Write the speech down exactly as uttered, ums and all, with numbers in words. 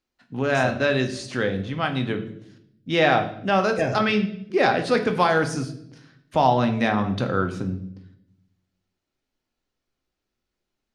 Well, So that is strange. You might need to Yeah, no, that's Yeah. I mean, yeah, it's like the virus is falling down to Earth and